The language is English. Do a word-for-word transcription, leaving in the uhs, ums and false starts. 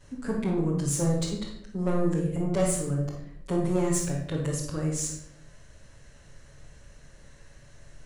could be more deserted, lonely, and desolate than the aspect of this place.